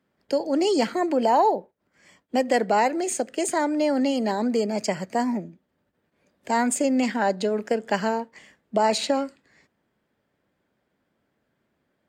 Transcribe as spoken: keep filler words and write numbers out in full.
तो उन्हें यहाँ बुलाओ। मैं दरबार में सबके सामने उन्हें इनाम देना चाहता हूँ। तानसेन ने हाथ जोड़कर कहा, बादशाह,